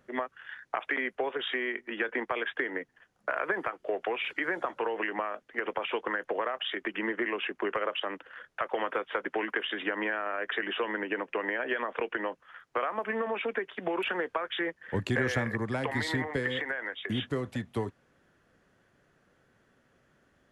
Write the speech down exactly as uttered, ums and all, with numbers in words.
αυτή η υπόθεση για την Παλαιστίνη. Δεν ήταν κόπος ή δεν ήταν πρόβλημα για το Πασόκ να υπογράψει την κοινή δήλωση που υπέγραψαν τα κόμματα της αντιπολίτευσης για μια εξελισσόμενη γενοκτονία, για ένα ανθρώπινο δράμα, πριν όμως ούτε εκεί μπορούσε να υπάρξει. Ο κύριος ε, Ανδρουλάκης είπε, είπε ότι το